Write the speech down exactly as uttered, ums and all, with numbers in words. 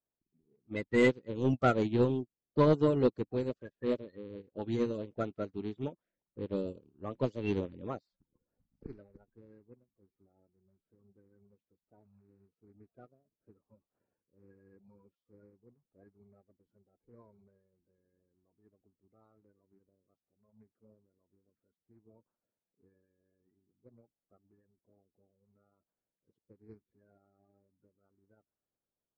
meter en un pabellón todo lo que puede ofrecer eh, Oviedo en cuanto al turismo, pero lo han conseguido un año más. Sí, la verdad que, bueno, pues la dimensión de nuestro stand es limitada, pero eh, hemos, eh, bueno, traído una representación de, del Oviedo cultural, del Oviedo gastronómico, del Oviedo festivo, eh, y bueno, también con, con una experiencia de realidad